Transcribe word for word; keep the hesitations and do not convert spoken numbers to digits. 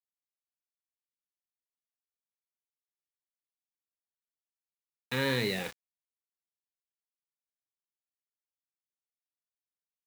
Ah, ya.